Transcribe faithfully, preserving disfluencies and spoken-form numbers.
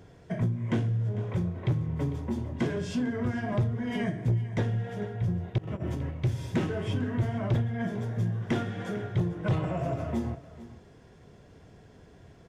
Just you and me. Just you and me.